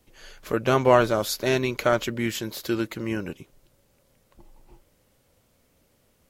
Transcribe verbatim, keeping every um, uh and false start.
for Dunbar's outstanding contributions to the community.